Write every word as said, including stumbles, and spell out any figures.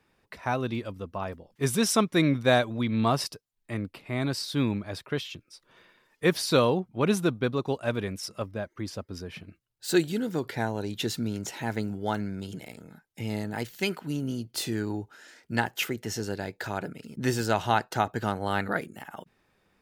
locality of the Bible. Is this something that we must and can assume as Christians? If so, what is the biblical evidence of that presupposition? So univocality just means having one meaning. And I think we need to not treat this as a dichotomy. This is a hot topic online right now.